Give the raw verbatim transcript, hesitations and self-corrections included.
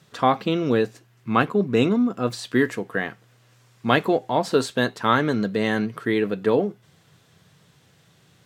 talking with Michael Bingham of Spiritual Cramp. Michael also spent time in the band Creative Adult,